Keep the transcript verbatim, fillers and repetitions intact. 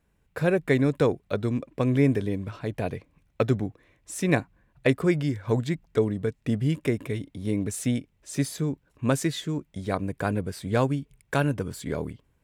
ꯈꯔ ꯀꯩꯅꯣ ꯇꯧ ꯑꯗꯨꯝ ꯄꯪꯂꯦꯟꯗ ꯂꯦꯟꯕ ꯍꯥꯏꯇꯥꯔꯦ ꯑꯗꯨꯕꯨ ꯁꯤꯅ ꯑꯩꯈꯣꯏꯒꯤ ꯍꯧꯖꯤꯛ ꯇꯧꯔꯤꯕ ꯇꯤ ꯚꯤ ꯀꯩ ꯀꯩ ꯌꯦꯡꯕꯁꯤ ꯁꯤꯁꯨ ꯃꯁꯤꯁꯨ ꯌꯥꯝꯅ ꯀꯥꯟꯅꯕꯁꯨ ꯌꯥꯎꯏ ꯀꯥꯟꯅꯗꯕꯁꯨ ꯌꯥꯎꯏ꯫